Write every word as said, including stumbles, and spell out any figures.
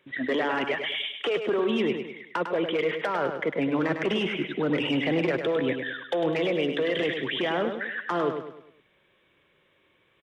de la Haya, que prohíbe a cualquier Estado que tenga una crisis o emergencia migratoria o un elemento de refugiados adoptar